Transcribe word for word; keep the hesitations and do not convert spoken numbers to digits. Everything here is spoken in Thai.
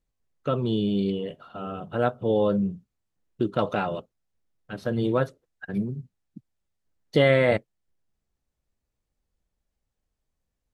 ก็มีเอ่อพระพลคือเก่าๆอ่ะอัศนีวสันต์แจ้